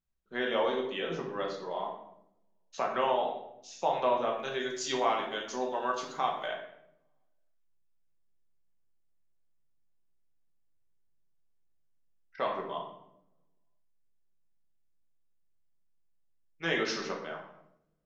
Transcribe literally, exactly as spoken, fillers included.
可以聊一个别的什么 restaurant，反正放到咱们的这个计划里面之后慢慢去看呗。上什么？那个是什么呀？